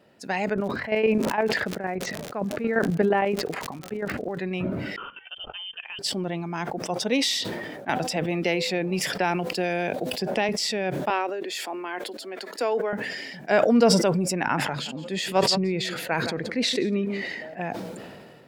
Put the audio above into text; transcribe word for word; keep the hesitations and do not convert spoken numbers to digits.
Wij hebben nog geen uitgebreid kampeerbeleid of kampeerverordening. Uitzonderingen maken op wat er is. Nou, dat hebben we in deze niet gedaan op de, op de tijdspaden, dus van maart tot en met oktober, uh, omdat het ook niet in de aanvraag stond. Dus wat nu is gevraagd door de ChristenUnie, uh,